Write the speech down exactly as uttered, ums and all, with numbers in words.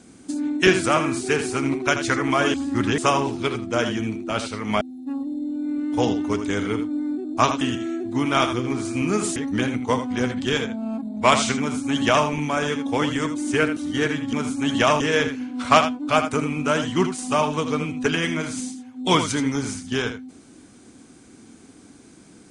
Ezan sesin kaçırmay, yürek salgırdayın taşırmay. Kol koterip, aki günahınızınız men köklerge, başınızını yalmayı koyup sert yerinizni yalge, hak katında yurt sağlığın tileniz özünüzge.